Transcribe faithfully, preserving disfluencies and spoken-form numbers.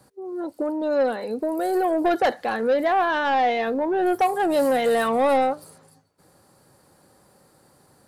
อืม กูเหนื่อย กูไม่รู้ กูจัดการไม่ได้อะ กูไม่รู้ต้องทำยังไงแล้วอะ